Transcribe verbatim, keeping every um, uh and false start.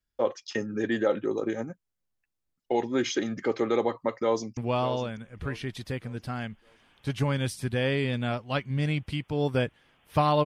artık kendileri ilerliyorlar yani. Orada da işte indikatörlere bakmak lazım. Well, and appreciate you taking the time to join us today. And uh, like many people that follow